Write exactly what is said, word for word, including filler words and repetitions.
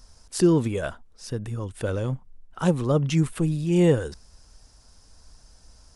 "Sylvia," said the old fellow, "I've loved you for years.